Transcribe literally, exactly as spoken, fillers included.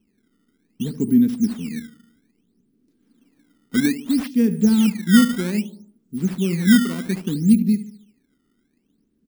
Jakoby nesmyslně. Je těžké dát něco ze svého nitra, co jste nikdy